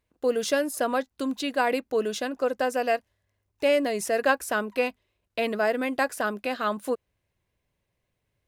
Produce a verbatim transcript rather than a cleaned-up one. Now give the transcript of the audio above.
pollution समज तुमची गाडी पोलुशन करता जाल्यार तें नैसर्गाक सामकें एनवायरमँटाक सामकें हार्मफूल